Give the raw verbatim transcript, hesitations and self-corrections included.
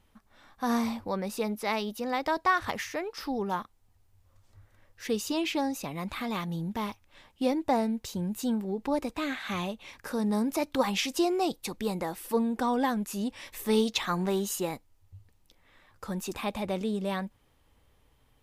唉，我们现在已经来到大海深处了。水先生想让他俩明白，原本平静无波的大海，可能在短时间内就变得风高浪急，非常危险。空气太太的力量